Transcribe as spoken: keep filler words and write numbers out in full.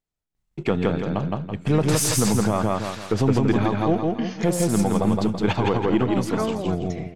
견이었나? 필라테스는 뭔가 여성분들이 하고 헬스는 뭔가 남자분들이 하고 이런 게 있어가지고